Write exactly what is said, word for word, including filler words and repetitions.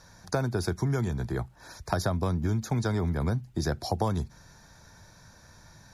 없다는 뜻을 분명히 했는데요. 다시 한번 윤 총장의 운명은 이제 법원이